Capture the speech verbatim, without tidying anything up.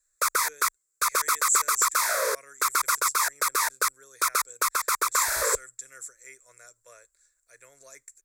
Harriet says to her daughter, even if it's a dream and it didn't really happen, that she will serve dinner for eight on that butt. I don't like